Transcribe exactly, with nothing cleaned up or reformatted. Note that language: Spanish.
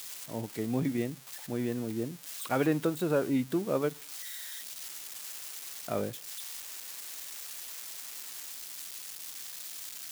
Ok, muy bien, muy bien, muy bien. A ver, entonces, a- ¿y tú? A ver, a ver.